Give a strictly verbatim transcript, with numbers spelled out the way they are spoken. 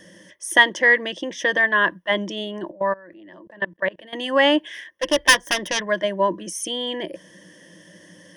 centered, making sure they're not bending or, you know, going to break in any way, but get that centered where they won't be seen.